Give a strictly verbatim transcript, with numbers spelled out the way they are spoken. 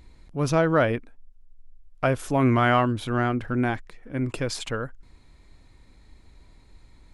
Was I right? I flung my arms around her neck and kissed her.